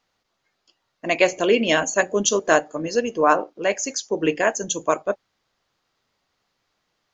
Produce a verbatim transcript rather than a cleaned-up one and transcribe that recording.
En aquesta línia s'han consultat, com és habitual, lèxics publicats en suport paper.